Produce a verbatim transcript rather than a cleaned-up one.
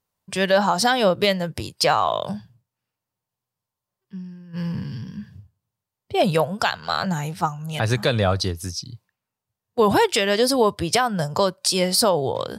觉得好像有变得比较嗯变勇敢吗？哪一方面、啊、还是更了解自己？我会觉得就是我比较能够接受我